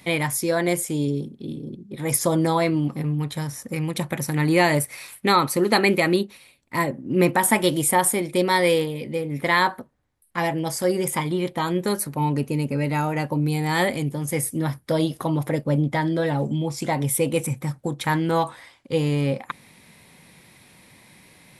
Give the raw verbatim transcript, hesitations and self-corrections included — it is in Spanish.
generaciones y, y resonó en, en muchos, en muchas personalidades. No, absolutamente. A mí ah, me pasa que quizás el tema de, del trap, a ver, no soy de salir tanto, supongo que tiene que ver ahora con mi edad, entonces no estoy como frecuentando la música que sé que se está escuchando eh,